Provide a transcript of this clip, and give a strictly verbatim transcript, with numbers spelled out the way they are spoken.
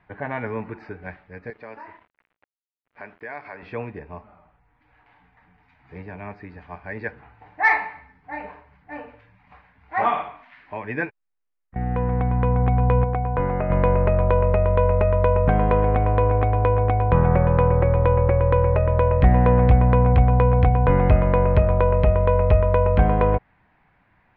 看他能不能不吃，来，来再教他吃，喊，等下喊凶一点哈、哦。等一下，让他吃一下，好，喊一下。哎哎哎哎！好，好，你的。